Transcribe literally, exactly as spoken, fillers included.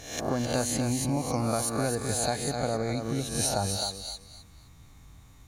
Cuenta asimismo con báscula de pesaje para vehículos pesados.